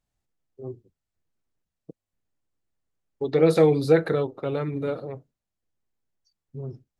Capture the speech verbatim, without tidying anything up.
ودراسة ومذاكرة والكلام ده. آه.